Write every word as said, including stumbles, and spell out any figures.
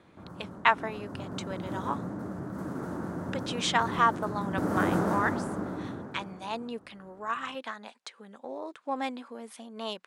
if ever you get to it at all. But you shall have the loan of my horse, and then you can ride on it to an old woman who is a neighbor.